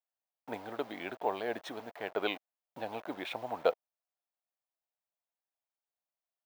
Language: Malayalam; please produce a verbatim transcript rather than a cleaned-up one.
നിങ്ങളുടെ വീട് കൊള്ളയടിച്ചുവെന്ന് കേട്ടതിൽ ഞങ്ങൾക്ക് വിഷമമുണ്ട്.